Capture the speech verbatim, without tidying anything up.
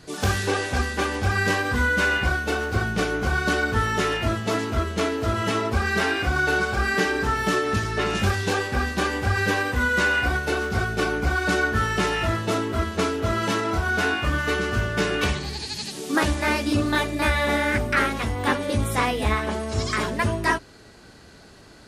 Mana di mana anak kambing saya, anak kambing